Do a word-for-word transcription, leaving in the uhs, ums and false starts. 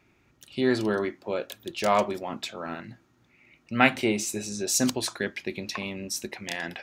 here's where we put the job we want to run. In my case, this is a simple script that contains the command